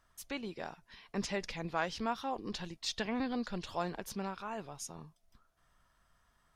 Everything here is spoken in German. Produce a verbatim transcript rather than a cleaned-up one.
Es ist billiger, enthält keinen Weichmacher und unterliegt strengeren Kontrollen als Mineralwasser.